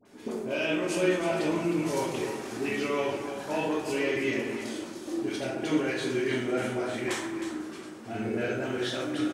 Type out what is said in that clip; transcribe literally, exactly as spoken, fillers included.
Uh, roughly about one hundred and forty. These are all, all but three eighty-eights. Just had two races to do with them last year. And uh, then we stopped.